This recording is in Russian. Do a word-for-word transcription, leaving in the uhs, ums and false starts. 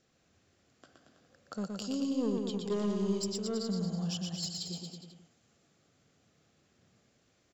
Какие у тебя есть возможности?